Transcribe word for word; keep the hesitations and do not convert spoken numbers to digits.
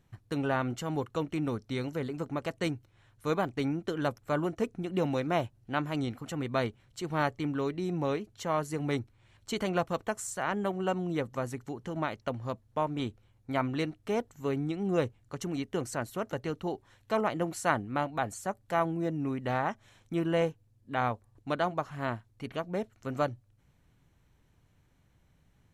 từng làm cho một công ty nổi tiếng về lĩnh vực marketing. Với bản tính tự lập và luôn thích những điều mới mẻ, năm hai nghìn không trăm mười bảy, chị Hòa tìm lối đi mới cho riêng mình. Chị thành lập Hợp tác xã Nông lâm nghiệp và Dịch vụ Thương mại Tổng hợp Po Mì nhằm liên kết với những người có chung ý tưởng sản xuất và tiêu thụ các loại nông sản mang bản sắc cao nguyên núi đá như lê, đào, mật ong Bạc Hà, thịt gác bếp, vân vân.